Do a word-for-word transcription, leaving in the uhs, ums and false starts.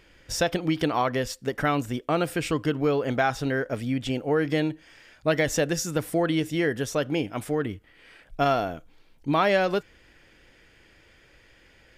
Second week in August that crowns the unofficial Goodwill Ambassador of Eugene, Oregon. Like I said, this is the fortieth year, just like me. I'm forty. Uh, my, uh, let's...